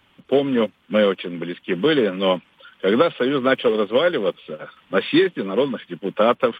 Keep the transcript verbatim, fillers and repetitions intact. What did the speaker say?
помню, мы очень близки были, но когда Союз начал разваливаться, на съезде народных депутатов